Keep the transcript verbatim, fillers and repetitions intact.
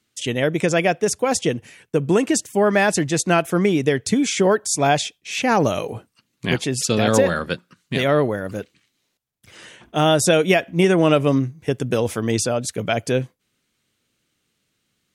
Air because I got this question. The Blinkist formats are just not for me. They're too short slash shallow, yeah, which is so they're aware it. of it. Yeah. They are aware of it. Uh, so yeah, neither one of them hit the bill for me. So I'll just go back to